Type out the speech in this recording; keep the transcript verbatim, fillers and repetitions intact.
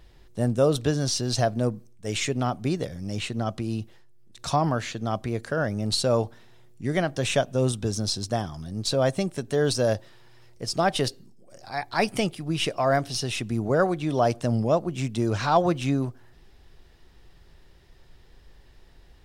then those businesses have no, they should not be there, and they should not be, commerce should not be occurring. And so you're going to have to shut those businesses down. And so I think that there's a, it's not just, I, I think we should, our emphasis should be, where would you light them? What would you do? How would you